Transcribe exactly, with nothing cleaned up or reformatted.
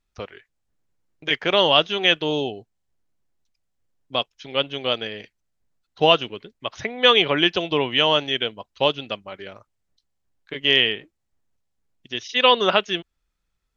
를 근데 그런 와중에도 막 중간중간에 도와주거든? 막 생명이 걸릴 정도로 위험한 일은 막 도와준단 말이야. 그게 이제 싫어는 하지만